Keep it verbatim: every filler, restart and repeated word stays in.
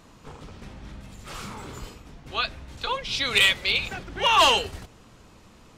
What? Don't shoot at me! Whoa!